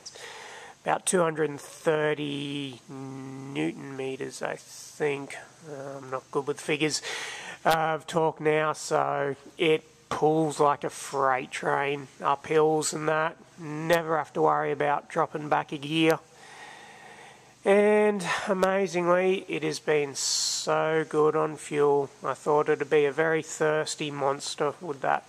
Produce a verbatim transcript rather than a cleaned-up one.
about two hundred thirty newton meters, I think. Uh, I'm not good with figures uh, of torque now, so it pulls like a freight train up hills and that. Never have to worry about dropping back a gear. And amazingly, it has been so good on fuel. I thought it'd be a very thirsty monster with that